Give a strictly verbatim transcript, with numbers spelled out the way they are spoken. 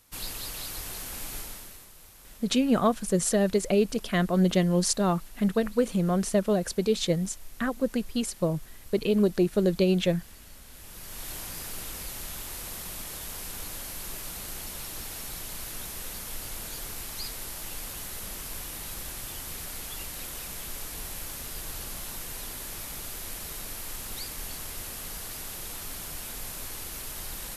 The junior officers served as aide-de-camp on the general's staff and went with him on several expeditions, outwardly peaceful, but inwardly full of danger.